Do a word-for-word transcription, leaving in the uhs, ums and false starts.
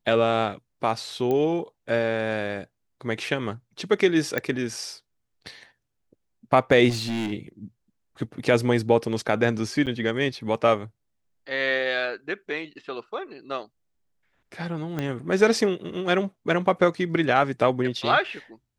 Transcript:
ela passou, é, como é que chama? Tipo aqueles, aqueles papéis de que, que as mães botam nos cadernos dos filhos antigamente, botava. É, depende. Celofane? Não. Cara, eu não lembro. Mas era assim, um, um- era um, era um papel que brilhava e tal, De bonitinho. plástico?